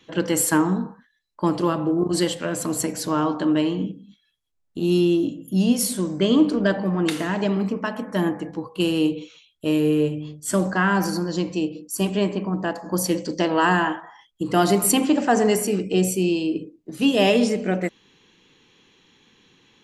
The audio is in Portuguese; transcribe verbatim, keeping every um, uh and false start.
proteção contra o abuso e a exploração sexual também. E isso, dentro da comunidade, é muito impactante, porque é, são casos onde a gente sempre entra em contato com o conselho tutelar, então a gente sempre fica fazendo esse, esse viés de proteção